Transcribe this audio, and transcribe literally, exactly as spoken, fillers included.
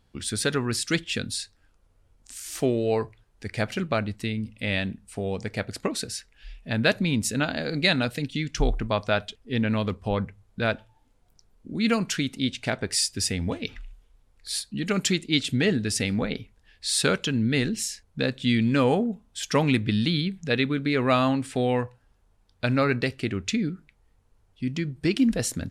a set of restrictions for the capital budgeting and for the CapEx process. And that means, and I, again, I think you talked about that in another pod, that we don't treat each CapEx the same way. You don't treat each mill the same way. Certain mills that you know, strongly believe that it will be around for another decade or two, you do big investment